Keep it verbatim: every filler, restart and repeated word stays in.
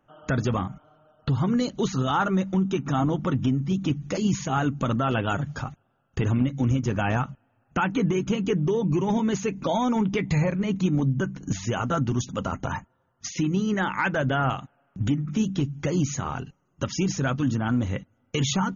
तर्जमा, तो हमने उस गार में उनके कानों पर गिनती के कई साल पर्दा लगा रखा। फिर हमने उन्हें जगाया ताकि देखें कि दो गिरोहों में से कौन उनके ठहरने की मुद्दत ज्यादा दुरुस्त बताता है। सिनीना अददा, गिनती के कई साल। तफसीर सिरातुल जनान में है, इरशाद